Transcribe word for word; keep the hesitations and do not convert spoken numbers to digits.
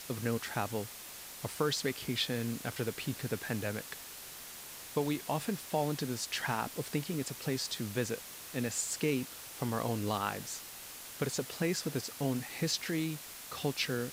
of no travel, our first vacation after the peak of the pandemic. But we often fall into this trap of thinking it's a place to visit and escape from our own lives. But it's a place with its own history, culture,